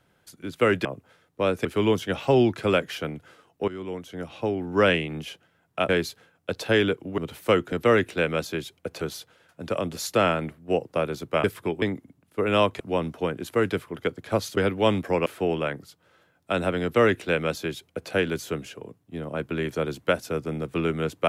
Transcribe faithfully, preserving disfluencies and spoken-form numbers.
It's very different. But I think if you're launching a whole collection or you're launching a whole range, at case a tailor will be able to focus a very clear message at us and to understand what that is about. Difficult. For in our one point, it's very difficult to get the customer. We had one product, four lengths, and having a very clear message, a tailored swim short. You know, I believe that is better than the voluminous back.